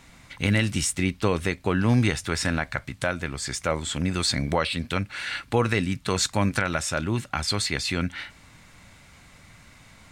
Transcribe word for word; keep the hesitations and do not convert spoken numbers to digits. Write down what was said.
en el Distrito de Columbia, esto es en la capital de los Estados Unidos, en Washington, por delitos contra la salud, asociación